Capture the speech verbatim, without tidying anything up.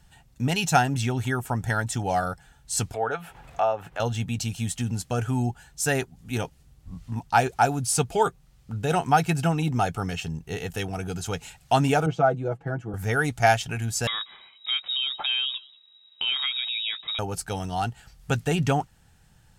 Many times you'll hear from parents who are supportive of L G B T Q students, but who say, you know, I, I would support, they don't, my kids don't need my permission if they want to go this way. On the other side, you have parents who are very passionate who say, know what's going on, but they don't